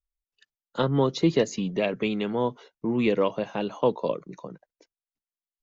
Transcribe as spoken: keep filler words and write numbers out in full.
اما چه کسی در بین ما روی راه حلها کار میکند؟